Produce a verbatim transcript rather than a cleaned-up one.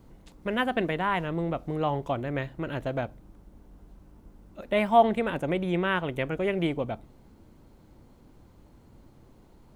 มันน่าจะเป็นไปได้นะมึงแบบมึงลองก่อนได้ไหมมันอาจจะแบบได้ห้องที่มันอาจจะไม่ดีมากอะไรเงี้ยมันก็ยังดีกว่าแบบ